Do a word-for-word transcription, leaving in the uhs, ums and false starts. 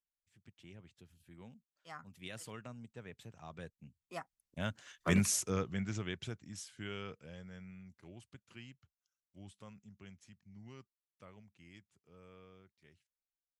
Wie viel Budget habe ich zur Verfügung? Ja. Und wer soll dann mit der Website arbeiten? Ja. Ja, wenn's, äh, wenn das eine Website ist für einen Großbetrieb, wo es dann im Prinzip nur darum geht, äh, gleich